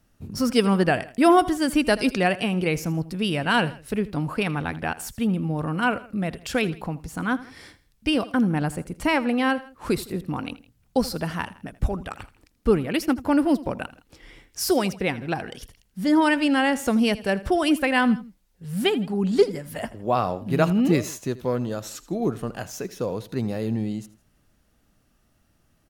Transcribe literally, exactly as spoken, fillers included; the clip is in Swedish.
Så skriver hon vidare. Jag har precis hittat ytterligare en grej som motiverar, förutom schemalagda springmorgonar med trailkompisarna. Det är att anmäla sig till tävlingar, schysst utmaning. Och så det här med poddar. Börja lyssna på Konditionspodden. Så inspirerande och lärorikt. Vi har en vinnare som heter på Instagram Veggoliv. Wow, grattis mm. till ett par nya skor från Essex och springa är ju nu i